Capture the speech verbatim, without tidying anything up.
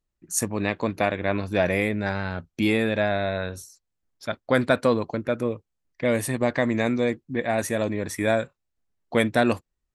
Se ponía a contar granos de arena, piedras, o sea, cuenta todo, cuenta todo. Que a veces va caminando de- de- hacia la universidad, cuenta los